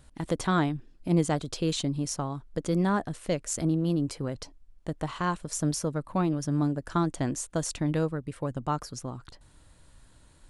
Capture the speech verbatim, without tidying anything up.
At the time, in his agitation he saw, but did not affix any meaning to it, that the half of some silver coin was among the contents thus turned over before the box was locked.